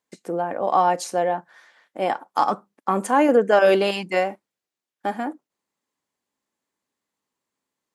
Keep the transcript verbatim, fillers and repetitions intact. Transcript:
Çıktılar o ağaçlara. Eee, A Antalya'da da öyleydi. Hı hı.